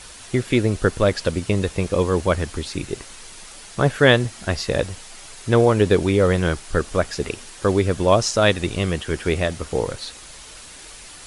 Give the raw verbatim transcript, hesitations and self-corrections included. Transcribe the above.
Here, feeling perplexed, I began to think over what had preceded. "My friend," I said, "no wonder that we are in a perplexity, for we have lost sight of the image which we had before us."